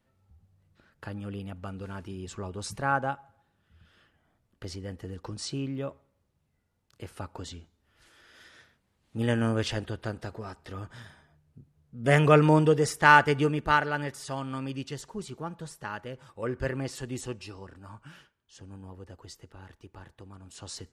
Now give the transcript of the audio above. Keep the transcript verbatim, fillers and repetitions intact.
cagnolini abbandonati sull'autostrada, Presidente del Consiglio, e fa così. millenovecentottantaquattro. Vengo al mondo d'estate, Dio mi parla nel sonno, mi dice: scusi, quanto state? Ho il permesso di soggiorno. Sono nuovo da queste parti, parto ma non so se